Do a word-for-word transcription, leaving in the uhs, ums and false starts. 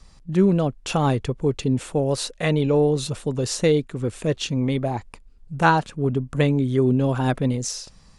Do not try to put in force any laws for the sake of fetching me back. That would bring you no happiness.